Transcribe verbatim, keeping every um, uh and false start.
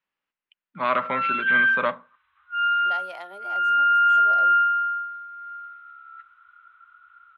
ما اعرفهمش الاتنين الصراحة. لأ هي أغاني قديمة بس حلوة أوي.